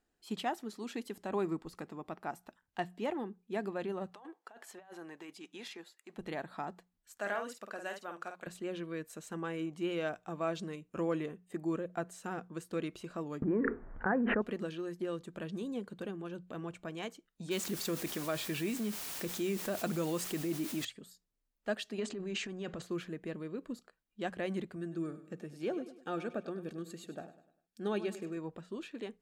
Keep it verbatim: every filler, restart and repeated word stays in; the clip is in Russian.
Сейчас вы слушаете второй выпуск этого подкаста, а в первом я говорила о том, как связаны daddy issues и патриархат, старалась показать вам, как прослеживается сама идея о важной роли фигуры отца в истории психологии, а еще предложила сделать упражнение, которое может помочь понять, есть ли все-таки в вашей жизни какие-то отголоски daddy issues. Так что если вы еще не послушали первый выпуск, я крайне рекомендую это сделать, а уже потом вернуться сюда. Ну а если вы его послушали,